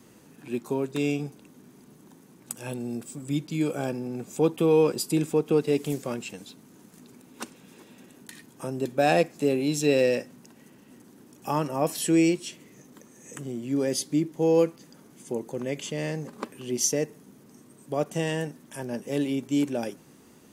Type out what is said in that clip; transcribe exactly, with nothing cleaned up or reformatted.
recording and video and photo, still photo taking functions. On the back there is a on-off switch, U S B port for connection, reset button, and an L E D light.